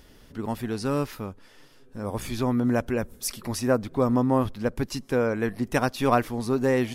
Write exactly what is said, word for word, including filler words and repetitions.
Le plus grand philosophe, euh, refusant même la, la, ce qu'il considère du coup à un moment de la petite euh, la littérature Alphonse Daudet.